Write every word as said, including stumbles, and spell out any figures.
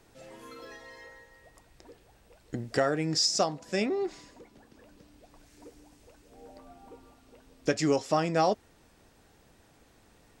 Guarding something that you will find out